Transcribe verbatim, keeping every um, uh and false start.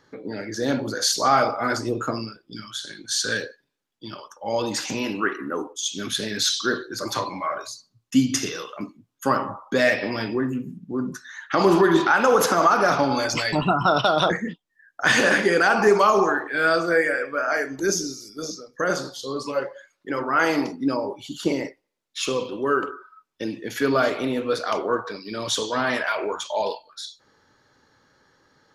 you know, examples that Sly, honestly, he'll come to, you know what I'm saying, the set, you know, with all these handwritten notes, you know what I'm saying? The script is I'm talking about is detailed. I'm front, back. I'm like, where did you, where, how much work did you, I know what time I got home last night. Again, I did my work, and I was like, but I, this is this is impressive. So it's like, you know, Ryan, you know, he can't show up to work and, and feel like any of us outworked him, you know. So Ryan outworks all of us.